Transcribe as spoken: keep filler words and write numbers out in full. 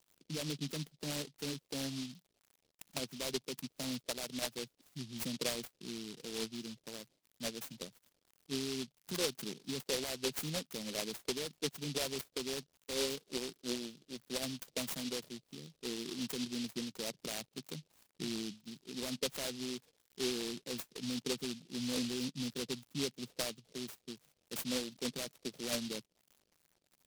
e ao mesmo tempo estão, estão, estão a ajudar o que estão a instalar novas uhum. centrais e, ou a vir a instalar novas centrais. E, por outro, este é o lado da China, que é um lado assustador. O segundo lado assustador é o, o, o plano de expansão da Rússia em termos de energia nuclear para a África. E, do ano passado, uma empresa, uma, uma empresa de Tia pelo Estado russo assinou um contrato com a Ruanda